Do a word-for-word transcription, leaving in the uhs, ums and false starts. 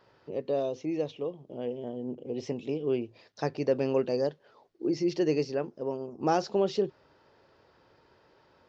একটা সিরিজ আসলো রিসেন্টলি, ওই খাকি দ্য বেঙ্গল টাইগার, ওই সিরিজটা দেখেছিলাম এবং মাস কমার্শিয়াল